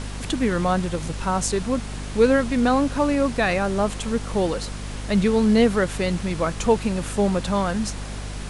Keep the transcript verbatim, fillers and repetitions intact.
To be reminded of the past, Edward. Whether it be melancholy or gay, I love to recall it, and you will never offend me by talking of former times.